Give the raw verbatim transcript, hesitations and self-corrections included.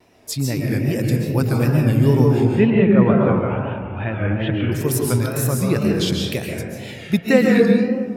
إلى مئة وثمانين يورو للميجا وات، وهذا يشكل فرصة اقتصادية للشركات. بالتالي